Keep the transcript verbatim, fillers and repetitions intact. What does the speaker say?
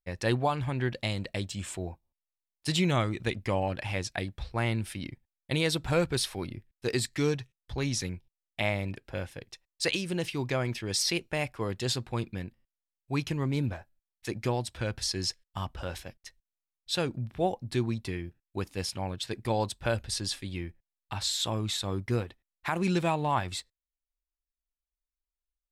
Yeah, day one hundred eighty-four. Did you know that God has a plan for you, and He has a purpose for you that is good, pleasing, and perfect? So even if you're going through a setback or a disappointment, we can remember that God's purposes are perfect. So what do we do with this knowledge that God's purposes for you are so, so good? How do we live our lives